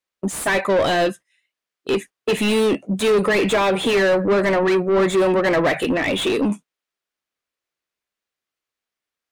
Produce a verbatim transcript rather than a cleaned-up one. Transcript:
cycle of if if you do a great job here, we're going to reward you and we're going to recognize you.